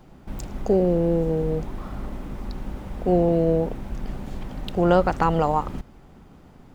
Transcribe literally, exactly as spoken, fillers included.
กูกูกูเลิกกับตั้มแล้วอะ